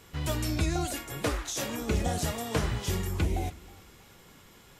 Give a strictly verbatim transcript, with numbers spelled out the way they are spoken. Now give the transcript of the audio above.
The music puts you in a zone.